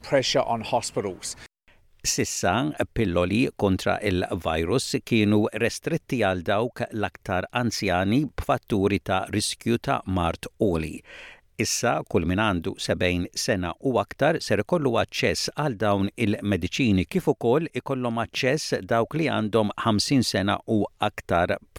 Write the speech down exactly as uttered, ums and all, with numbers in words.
pressure on hospitals. Sissa, pilloli kontra il-virus kienu restritti għal dawk l-aktar anzjani b'fatturi ta' riskju ta' mart oli. Issa kull min għandu sebgħin sena u aktar ser ikollu aċċess għal dawn il-mediċini kif ukoll ikollhom aċċess dawk li għandhom ħamsin sena u aktar